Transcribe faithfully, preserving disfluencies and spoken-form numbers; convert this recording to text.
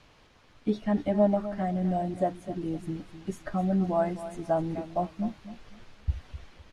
Ich kann immer noch keine neuen Sätze lesen. Ist Common Voice zusammengebrochen?